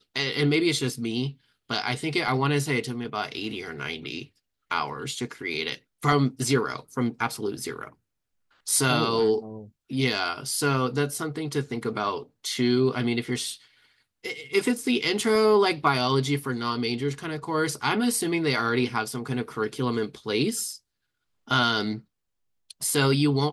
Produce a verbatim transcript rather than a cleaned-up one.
and, and maybe it's just me, but I think it, I want to say it took me about eighty or ninety hours to create it from zero, from absolute zero. Oh, So wow. yeah, so that's something to think about too. I mean, if you're s- if it's the intro like biology for non-majors kind of course, I'm assuming they already have some kind of curriculum in place. Um, so you won't